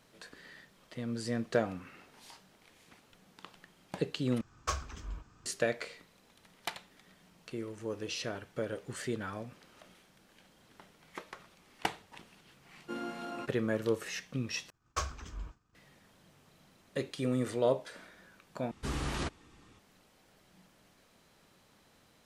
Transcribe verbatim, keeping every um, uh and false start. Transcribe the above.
Temos então aqui um stack que eu vou deixar para o final. Primeiro vou-vos mostrar aqui um envelope com